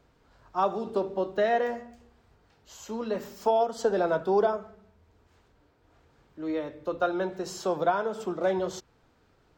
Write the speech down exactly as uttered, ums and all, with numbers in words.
ha avuto potere sulle forze della natura, lui è totalmente sovrano sul regno.